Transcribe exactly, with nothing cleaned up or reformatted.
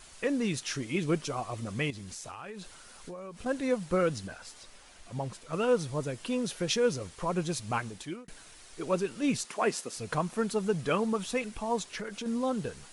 In these trees, which are of an amazing size, were plenty of birds' nests. Amongst others was a king's fishers of prodigious magnitude. It was at least twice the circumference of the dome of Saint Paul's Church in London.